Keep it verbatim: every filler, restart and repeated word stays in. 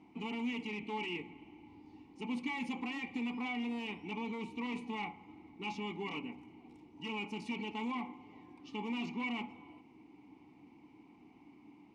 Дворовые территории. Запускаются проекты, направленные на благоустройство нашего города. Делается все для того, чтобы наш город